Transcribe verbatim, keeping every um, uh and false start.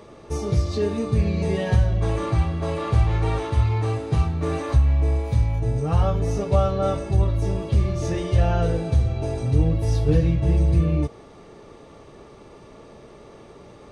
Am să bat la porți închise iar nu-ți feri privi.